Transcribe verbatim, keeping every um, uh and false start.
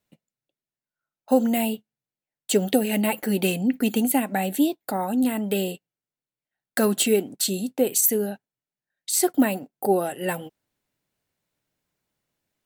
Hôm nay, chúng tôi hân hạnh gửi đến quý thính giả bài viết có nhan đề Câu chuyện trí tuệ xưa, sức mạnh của lòng.